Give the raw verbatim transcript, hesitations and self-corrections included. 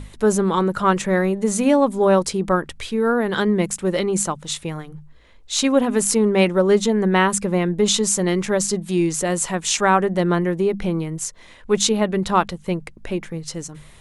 bosom, on the contrary, the zeal of loyalty burnt pure and unmixed with any selfish feeling. She would have as soon made religion the mask of ambitious and interested views as have shrouded them under the opinions which she had been taught to think patriotism.